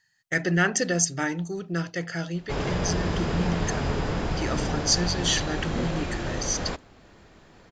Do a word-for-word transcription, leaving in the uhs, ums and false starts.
Er benannte das Weingut nach der Karibikinsel Dominica, die auf Französisch La Dominique heißt.